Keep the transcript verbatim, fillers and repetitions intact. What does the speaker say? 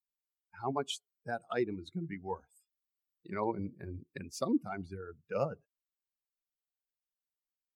how much that item is going to be worth. You know, and, and, and sometimes they're a dud.